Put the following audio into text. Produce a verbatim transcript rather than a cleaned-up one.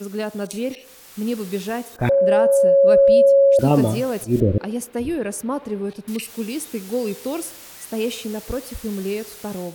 взгляд на дверь, мне бы бежать, драться, вопить, что-то делать, а я стою и рассматриваю этот мускулистый голый торс, стоящий напротив и млеет второго.